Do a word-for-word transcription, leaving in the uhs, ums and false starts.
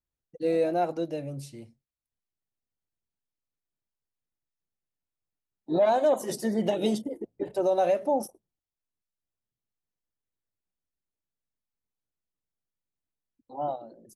Leonardo da Vinci. Ouais, non, si je te dis Da Vinci, c'est que je te donne la réponse. Ah,